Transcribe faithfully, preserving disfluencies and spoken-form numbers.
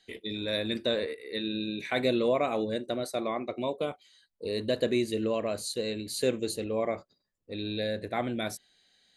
اللي انت الحاجه اللي ورا، او انت مثلا لو عندك موقع، الداتابيز اللي ورا، الس- السيرفيس اللي ورا، اللي تتعامل مع